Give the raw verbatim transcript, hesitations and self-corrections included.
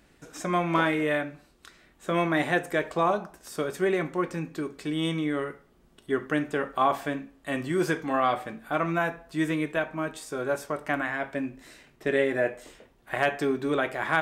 Some of my uh, some of my heads got clogged, so it's really important to clean your your printer often and use it more often. I'm not using it that much, so that's what kind of happened today, that I had to do like a half